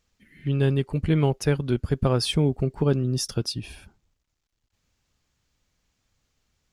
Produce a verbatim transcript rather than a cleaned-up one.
Une année complémentaire de préparation au concours administratif.